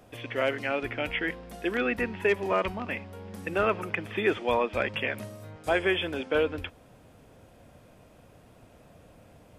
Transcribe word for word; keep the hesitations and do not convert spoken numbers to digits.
to driving out of the country, they really didn't save a lot of money, and none of them can see as well as I can. My vision is better than